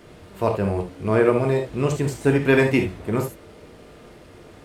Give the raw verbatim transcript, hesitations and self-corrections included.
Foarte mult. Noi români nu știm să sărim preventiv, că nu